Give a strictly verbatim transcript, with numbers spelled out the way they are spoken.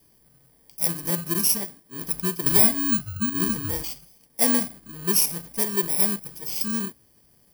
عندي برضه لسه تقنية اللعب. انا مش هتكلم عن تفاصيل